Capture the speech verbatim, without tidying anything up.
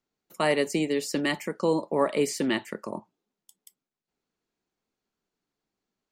as either symmetrical or asymmetrical.